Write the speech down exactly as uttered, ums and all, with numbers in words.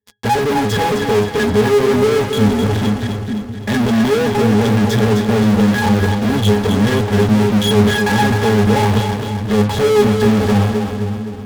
Gravity telescope that literally were keeping. And the miracle wasn't telescope them out of Egypt. The miracle was making sure that as they walked, their clothes didn't die.